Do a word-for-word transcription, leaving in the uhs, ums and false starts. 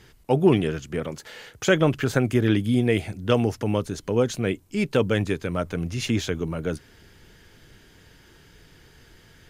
Ogólnie rzecz biorąc, przegląd piosenki religijnej, domów pomocy społecznej i to będzie tematem dzisiejszego magazynu.